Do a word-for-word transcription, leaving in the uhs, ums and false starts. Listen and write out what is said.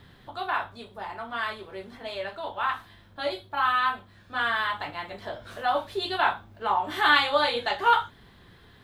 เขาก็แบบหยิบแหวนออกมาอยู่ริมทะเลแล้วก็บอกว่าเฮ้ยปรางมาแต่งงานกันเถอะแล้วพี่ก็แบบร้องไห้เว้ยแต่ก็